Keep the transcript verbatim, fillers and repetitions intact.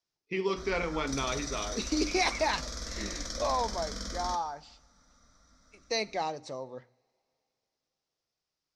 He looked at it and went, nah, he's all right. Yeah. Oh, my gosh. Thank God it's over.